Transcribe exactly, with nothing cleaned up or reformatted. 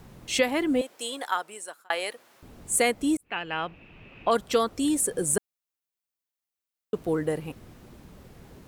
شہر میں تین آبی ذخائر، سینتیس تالاب اور چونتیس پولڈر ہیں۔